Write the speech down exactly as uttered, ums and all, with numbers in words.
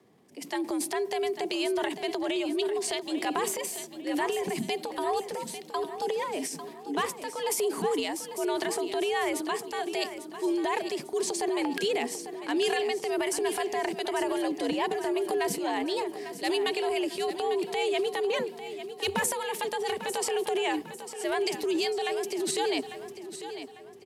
que están constantemente pidiendo respeto por ellos mismos, sean incapaces de darle respeto a otras autoridades. Basta con las injurias con otras autoridades, basta de fundar discursos en mentiras. A mí realmente me parece una falta de respeto para con la autoridad, pero también con la ciudadanía, la misma que los eligió todos ustedes y a mí también. ¿Qué pasa con las faltas de respeto hacia la autoridad? Se van destruyendo las instituciones.